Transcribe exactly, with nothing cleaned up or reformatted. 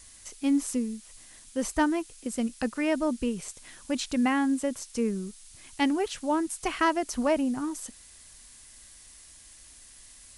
In sooth, the stomach is an agreeable beast which demands its due, and which wants to have its wedding also.